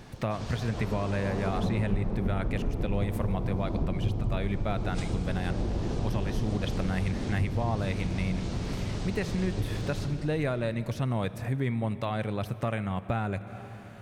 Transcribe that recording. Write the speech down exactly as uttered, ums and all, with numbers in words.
presidentinvaaleja ja siihen liittyvää keskustelua informaatiovaikuttamisesta tai ylipäätään niin kuin Venäjän osallisuudesta näihin, näihin vaaleihin, niin mites nyt, tässä nyt leijailee, niin kuin sanoit, hyvin monta erilaista tarinaa päälle,